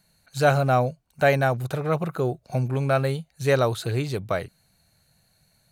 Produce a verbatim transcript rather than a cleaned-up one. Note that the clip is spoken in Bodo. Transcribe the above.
जाहोनाव दायना बुथारग्राफोरखौ हमग्लुंनानै जेलआव सोहै जोब्बाय।